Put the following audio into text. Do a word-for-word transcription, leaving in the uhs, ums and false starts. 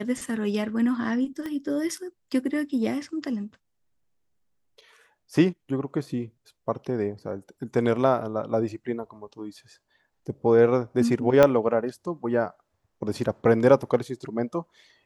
desarrollar buenos hábitos y todo eso, yo creo que ya es un talento. Sí, yo creo que sí, es parte de, o sea, el, el tener la, la, la disciplina, como tú dices, de poder decir, uh-huh. voy a lograr esto, voy a, por decir, aprender a tocar ese instrumento,